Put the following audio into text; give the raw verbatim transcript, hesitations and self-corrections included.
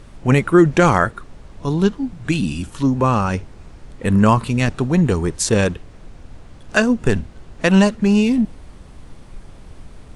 When it grew dark, a little bee flew by, and knocking at the window it said, "Open, and let me in."